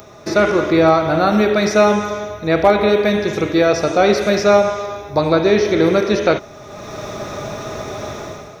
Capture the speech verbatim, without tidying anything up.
साठ रुपया निन्यानवे पैसा, नेपाल के लिए पैंतीस रुपया सत्ताईस पैसा, बांग्लादेश के लिए उनतीस टका।